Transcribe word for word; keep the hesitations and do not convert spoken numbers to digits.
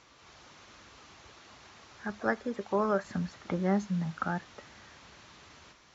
оплатить голосом с привязанной карты